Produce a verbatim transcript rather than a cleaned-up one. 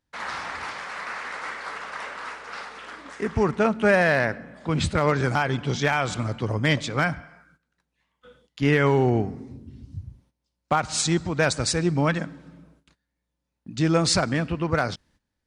E, portanto, é com extraordinário entusiasmo, naturalmente, né, que eu participo desta cerimônia de lançamento do Brasil.